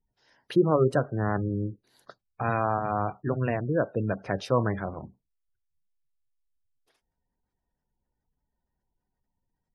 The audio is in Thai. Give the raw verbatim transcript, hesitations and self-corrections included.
พี่พอรู้จักงานอ่าโรงแรมที่แบบเป็นแบบ casual ไหมครับผม